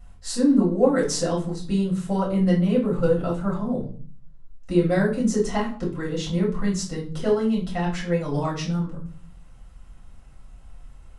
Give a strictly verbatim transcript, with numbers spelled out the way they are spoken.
Soon the war itself was being fought in the neighborhood of her home. The Americans attacked the British near Princeton, killing and capturing a large number.